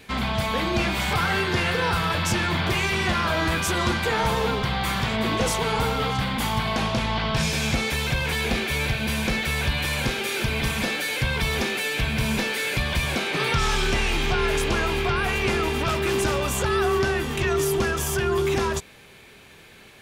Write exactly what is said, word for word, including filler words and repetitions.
And you find it hard to be a little girl in this world. Money bags will buy you broken toes, arrogance will soon catch